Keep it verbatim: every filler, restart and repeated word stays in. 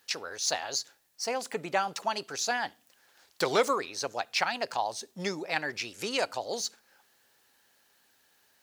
says sales could be down twenty percent. Deliveries of what China calls new energy vehicles